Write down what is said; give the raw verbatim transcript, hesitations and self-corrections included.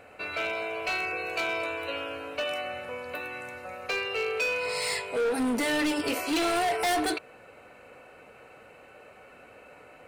Wondering if you're ever